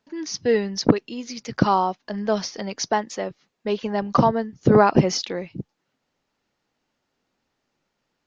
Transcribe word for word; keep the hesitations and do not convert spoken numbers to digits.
Wooden spoons were easy to carve and thus inexpensive, making them common throughout history.